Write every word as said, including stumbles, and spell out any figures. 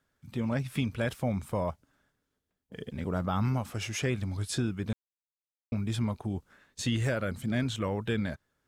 det er jo en rigtig fin platform for øh, Nicolai Wammen og for Socialdemokratiet ved den, ligesom at kunne sige, her er der en finanslov, den er